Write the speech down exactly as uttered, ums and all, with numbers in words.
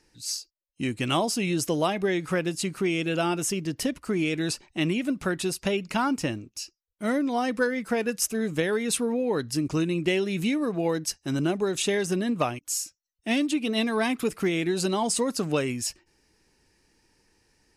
You can also use the library credits you create at Odyssey to tip creators and even purchase paid content. Earn library credits through various rewards, including daily view rewards and the number of shares and invites. And you can interact with creators in all sorts of ways.